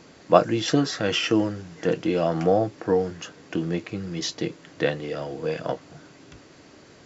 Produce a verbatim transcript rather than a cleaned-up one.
but research has shown that they are more prone to making mistakes than they are aware of